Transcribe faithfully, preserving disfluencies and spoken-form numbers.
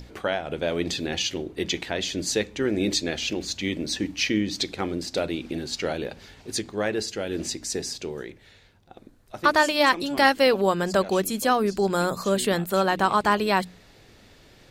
Proud of our international education sector and the international students who choose to come and study in Australia. It's a great Australian success story. 澳大利亚应该为我们的国际教育部门和选择来到澳大利亚